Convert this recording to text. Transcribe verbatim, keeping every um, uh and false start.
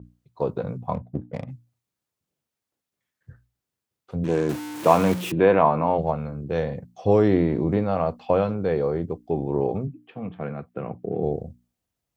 있거든, 방콕에. 근데 나는 기대를 안 하고 갔는데 거의 우리나라 더현대 여의도급으로 엄청 잘 해놨더라고.